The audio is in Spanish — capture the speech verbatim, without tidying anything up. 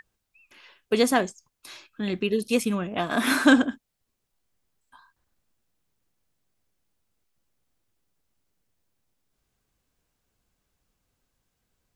Pues ya sabes, con el virus diecinueve. Ah.